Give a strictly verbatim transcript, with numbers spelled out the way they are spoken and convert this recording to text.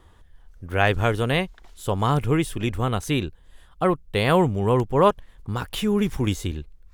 ড্ৰাইভাৰজনে ছমাহ ধৰি চুলি ধোৱা নাছিল আৰু তেওঁৰ মূৰৰ ওপৰত মাখি উৰি ফুৰিছিল।